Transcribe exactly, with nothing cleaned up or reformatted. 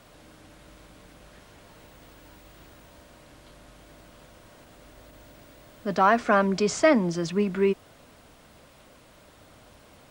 The diaphragm descends as we breathe.